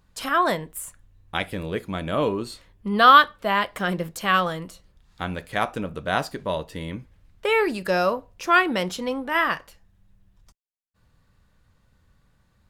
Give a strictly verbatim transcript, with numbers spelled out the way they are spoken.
Talents. I can lick my nose. Not that kind of talent. I'm the captain of the basketball team. There you go. Try mentioning that.